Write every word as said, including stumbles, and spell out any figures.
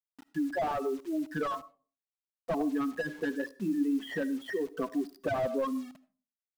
Tűk álló útra, ahogyan teszed ezt illéssel is ott a pusztában.